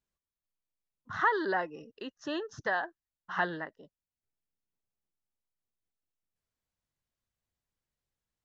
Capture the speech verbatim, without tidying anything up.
ভাল লাগে, এই চেঞ্জটা ভাল লাগে।